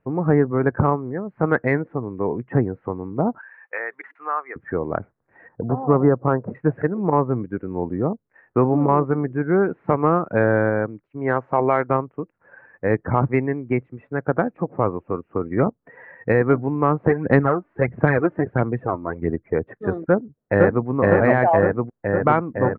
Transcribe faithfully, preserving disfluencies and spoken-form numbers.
Ama hayır, böyle kalmıyor. Sana en sonunda, o üç ayın sonunda e, bir sınav yapıyorlar. E, bu sınavı Aa. yapan kişi de senin mağaza müdürün oluyor. Ve bu Hı. mağaza müdürü sana e, kimyasallardan tut, e, kahvenin geçmişine kadar çok fazla soru soruyor. E, ve bundan senin en az seksen ya da seksen beş alman gerekiyor açıkçası. E, ve bunu e, eğer e, ve, e, ben e,